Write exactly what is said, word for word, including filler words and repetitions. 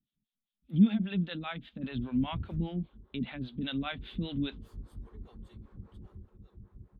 You have lived a life that is remarkable. It has been a life filled with